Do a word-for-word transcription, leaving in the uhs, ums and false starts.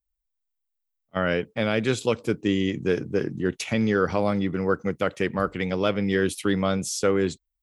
All right. And I just looked at the, the, the, your tenure, how long you've been working with Duct Tape Marketing, eleven years, three months. So is